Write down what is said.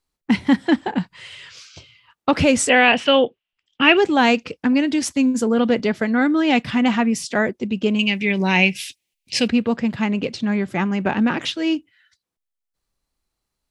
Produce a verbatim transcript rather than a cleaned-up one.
Okay, Sarah. So I would like, I'm going to do things a little bit different. Normally, I kind of have you start the beginning of your life so people can kind of get to know your family, but I'm actually